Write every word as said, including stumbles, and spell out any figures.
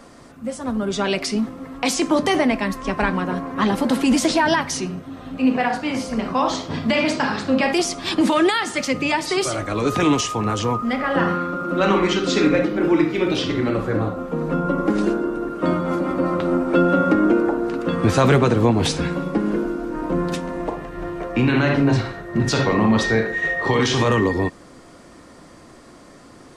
Δεν σε αναγνωρίζω, Αλέξη. Εσύ ποτέ δεν έκανες τέτοια πράγματα. Αλλά αυτό το Φίδης έχει αλλάξει. Την υπερασπίζεις συνεχώς, δέχεσαι τα χαστούκια της, μου φωνάζεις εξαιτίας της. Παρακαλώ, δεν θέλω να σου φωνάζω. Ναι, καλά. Αλλά νομίζω ότι είσαι λιγάκι υπερβολική με το συγκεκριμένο θέμα. Μεθαύριο παντρευόμαστε. Είναι ανάγκη να, να τσακωνόμαστε χωρίς σοβαρό λόγο.